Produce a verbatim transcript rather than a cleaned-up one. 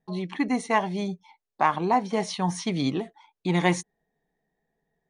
Aujourd'hui plus desservi par l'aviation civile, il reste